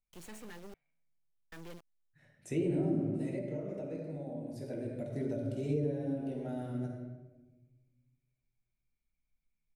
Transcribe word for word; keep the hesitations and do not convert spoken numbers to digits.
Quizás en algún también. Sí, ¿no? Deberías probarlo tal vez como, no sé, tal vez partir de arquera, que es más, más-